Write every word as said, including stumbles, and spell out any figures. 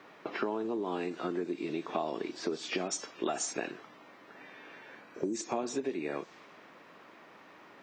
drawing a line under the inequality, so it's just less than. Please pause the video